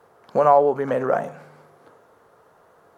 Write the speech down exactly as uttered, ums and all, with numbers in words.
when all will be made right.